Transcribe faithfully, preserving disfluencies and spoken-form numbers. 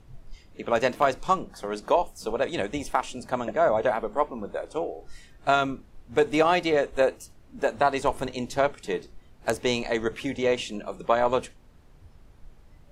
People identify as punks or as goths or whatever. You know, these fashions come and go. I don't have a problem with that at all. Um, but the idea that, that that is often interpreted as being a repudiation of the biological